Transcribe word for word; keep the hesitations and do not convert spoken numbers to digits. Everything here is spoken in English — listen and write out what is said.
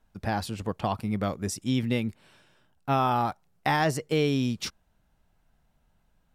the pastors were talking about this evening. Uh, as a